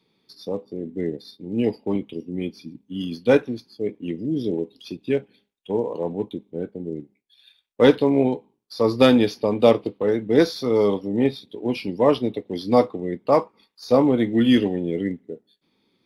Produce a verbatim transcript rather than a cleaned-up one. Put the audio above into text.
Ассоциация ИБС. В нее входит, разумеется, и издательство, и вузы, вот все те, кто работает на этом рынке. Поэтому создание стандарта по ИБС, разумеется, это очень важный такой знаковый этап саморегулирования рынка